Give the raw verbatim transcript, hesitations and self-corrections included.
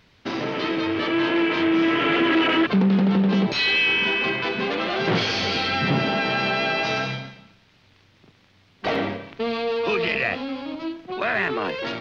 Who did that? Where am I?